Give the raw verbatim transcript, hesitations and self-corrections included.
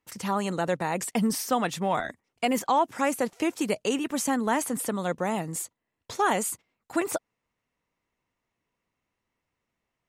Italian leather bags, and so much more. And is all priced at fifty to eighty percent less than similar brands. Plus, Quince...